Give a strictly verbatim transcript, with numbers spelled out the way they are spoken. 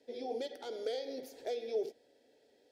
You make amends and you